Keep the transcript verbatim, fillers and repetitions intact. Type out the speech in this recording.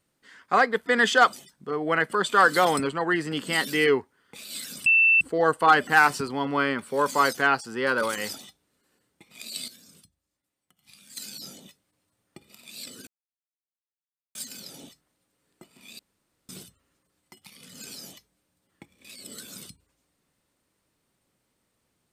I like to finish up, but when I first start going, there's no reason you can't do four or five passes one way and four or five passes the other way.